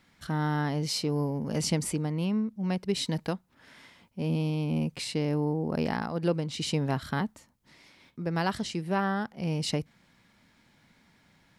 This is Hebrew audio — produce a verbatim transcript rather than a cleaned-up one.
איזשהו, איזשהם סימנים, הוא מת בשנתו, כשהוא היה עוד לא בן שישים ואחת. במהלך השבעה, שהייתה